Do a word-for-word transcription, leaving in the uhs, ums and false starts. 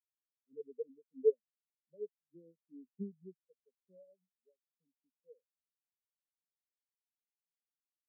You know, we're going to listen there. Let's go to Hebrews chapter twelve, verse twenty-four.